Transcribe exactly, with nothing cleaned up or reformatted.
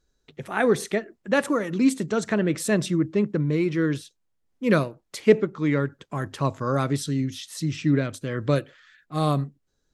if I were scared, that's where at least it does kind of make sense. You would think the majors, you know, typically are, are tougher. Obviously you see shootouts there, but um,